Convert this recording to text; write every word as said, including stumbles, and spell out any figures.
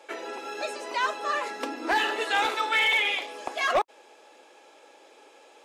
Missus Doubtfire! Help is on the way!